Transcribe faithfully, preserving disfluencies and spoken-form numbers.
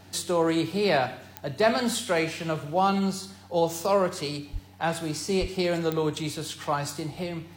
story here, a demonstration of one's authority as we see it here in the Lord Jesus Christ. In him